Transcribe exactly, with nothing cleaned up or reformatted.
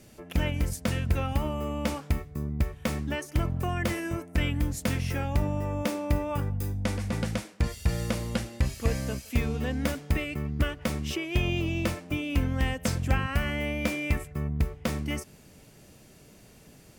place to go. Let's look for new things to show. Put the fuel in the big machine. Let's drive. This